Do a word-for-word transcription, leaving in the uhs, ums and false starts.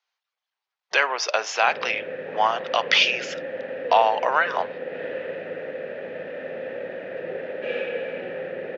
There was exactly one apiece all around.